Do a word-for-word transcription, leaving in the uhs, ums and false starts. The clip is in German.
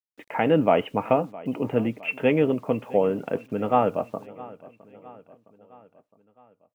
keinen Weichmacher und unterliegt strengeren Kontrollen als Mineralwasser.